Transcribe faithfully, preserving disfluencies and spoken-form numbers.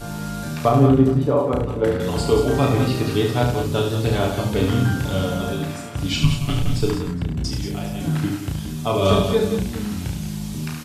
War mir nicht sicher, ob man vielleicht aus Europa wenig gedreht hat und dann hinterher kam Berlin äh, die Schriftspitze sind C G I eingefügt. Aber